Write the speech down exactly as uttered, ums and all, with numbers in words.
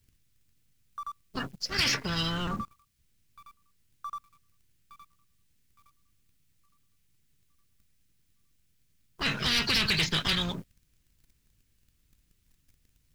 あ、そうですか。はい、あ、これだけです。あの、